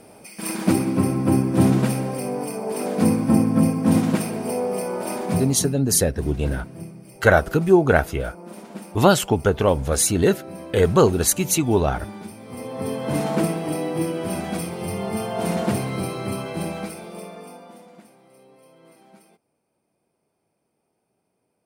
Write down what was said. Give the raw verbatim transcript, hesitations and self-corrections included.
седемдесета година. Кратка биография. Васко Петров Василев е български цигулар.